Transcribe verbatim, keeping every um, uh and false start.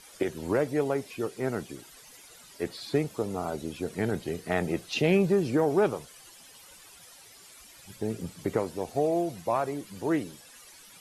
It regulates your energy. It synchronizes your energy, and it changes your rhythm. Because the whole body breathes.